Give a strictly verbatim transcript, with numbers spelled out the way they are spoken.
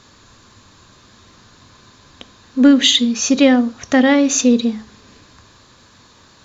бывшие сериал вторая серия